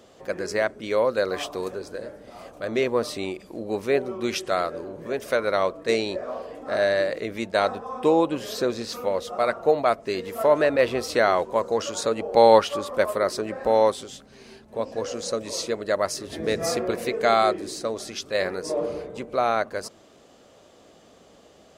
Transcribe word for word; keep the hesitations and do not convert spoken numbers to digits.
Cada vez é a pior delas todas, né? Mas mesmo assim, o governo do Estado, o governo federal tem é, envidado todos os seus esforços para combater de forma emergencial, com a construção de postos, perfuração de poços, com a construção de sistemas de abastecimento simplificados, são cisternas de placas.